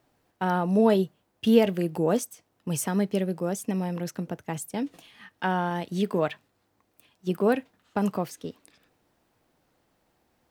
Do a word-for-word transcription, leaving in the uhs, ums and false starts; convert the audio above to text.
А, мой первый гость, мой самый первый гость на моем русском подкасте, а, Егор. Егор Панковский.